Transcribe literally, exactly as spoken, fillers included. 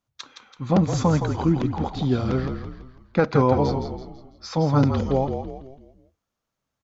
vingt-cinq rue des Courtillages, quatorze, cent vingt-trois,